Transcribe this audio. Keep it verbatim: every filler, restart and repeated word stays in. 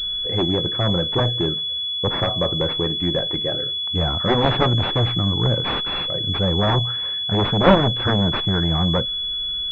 hey, we have a common objective, let's talk about the best way to do that together. Yeah, or let's have a discussion on the risks. Right. And say, well, I guess we don't have to turn that security on, but